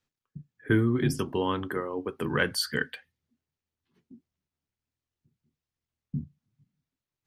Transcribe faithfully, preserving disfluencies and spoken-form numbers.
Who is the blonde girl with the red skirt?